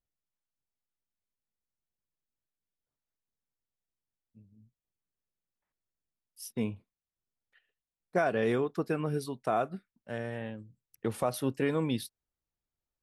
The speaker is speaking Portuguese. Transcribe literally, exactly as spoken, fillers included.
Uhum. Sim. Cara, eu tô tendo resultado. é, eu faço o treino misto.